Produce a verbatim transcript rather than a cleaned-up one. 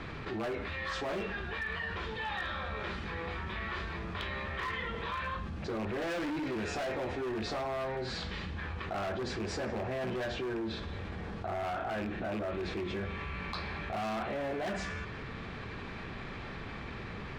right swipe. So very easy to cycle through your songs, uh, just with simple hand gestures. Uh, I, I love this feature. Uh, and that's